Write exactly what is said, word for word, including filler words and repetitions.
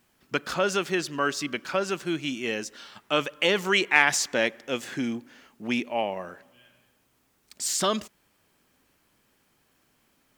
because of his mercy, because of who he is, of every aspect of who we are. Something